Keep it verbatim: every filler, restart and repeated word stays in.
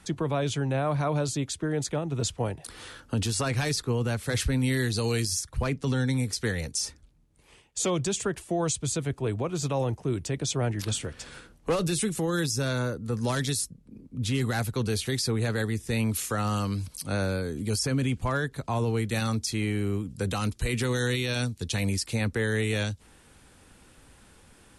supervisor now. How has the experience gone to this point? Well, just like high school, that freshman year is always quite the learning experience. So District four specifically, what does it all include? Take us around your district. Well, District four is uh, the largest geographical district, so we have everything from uh, Yosemite Park all the way down to the Don Pedro area, the Chinese Camp area.